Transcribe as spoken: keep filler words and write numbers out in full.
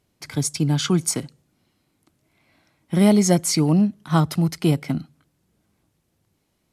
Christina Schulze. Realisation Hartmut Gerken.